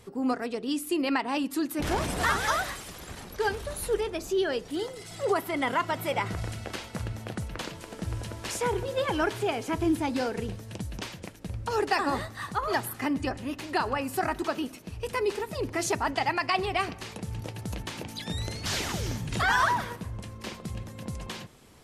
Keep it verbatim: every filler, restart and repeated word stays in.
Dugu morroiori zinemara itzultzeko? Ah, ah! Kontu zure desioekin? Guazen harrapatzera. Sarbidea lortzea esaten zaio horri. Hor dago! Ah, oh. Lazkante horrek gaua izorratuko dit. Eta mikrofilm kaxa bat darama gainera. Ah!